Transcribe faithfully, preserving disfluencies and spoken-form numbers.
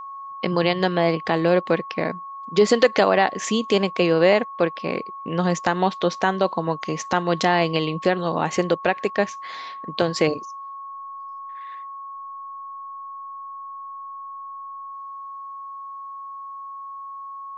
eh, muriéndome del calor porque yo siento que ahora sí tiene que llover porque nos estamos tostando como que estamos ya en el infierno haciendo prácticas. Entonces,